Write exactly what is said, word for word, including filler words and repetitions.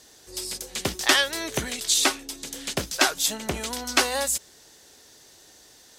and preach about your new mess.